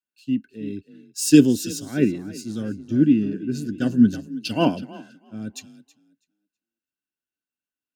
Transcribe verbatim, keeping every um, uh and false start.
keep a civil society. This is our duty. This is the government's job uh, to